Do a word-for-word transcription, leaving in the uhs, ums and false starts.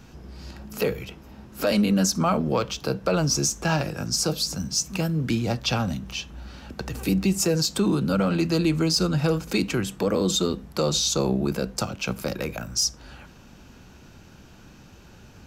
Third, finding a smartwatch that balances style and substance can be a challenge. But the Fitbit Sense two not only delivers on health features, but also does so with a touch of elegance.